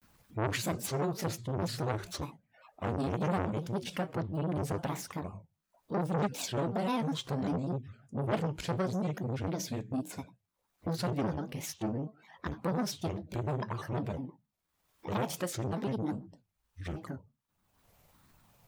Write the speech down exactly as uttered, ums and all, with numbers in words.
Muž sa celou cestu nesl ľahce a jediná větvička pod ním nezapraskala. Uvnitř šloubeného štomení uvedl převozník muže do světnice. Usadil ho ke stolu a pohostil pivem a chlebem. Račte se nabídnout, řekl.